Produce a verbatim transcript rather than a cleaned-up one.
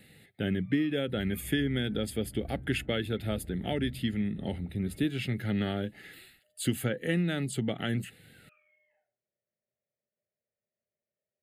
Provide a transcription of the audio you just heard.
deine Bilder, deine Filme, das, was du abgespeichert hast im auditiven, auch im kinästhetischen Kanal, zu verändern, zu beeinflussen.